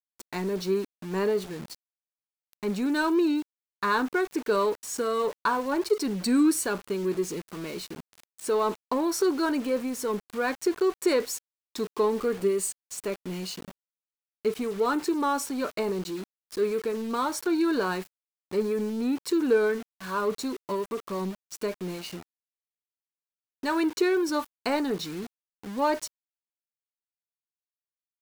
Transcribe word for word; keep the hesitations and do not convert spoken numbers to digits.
energy management. And you know me, I'm practical, so I want you to do something with this information. So I'm also going to give you some practical tips to conquer this stagnation. If you want to master your energy so you can master your life, then you need to learn how to overcome stagnation. Now, in terms of energy, what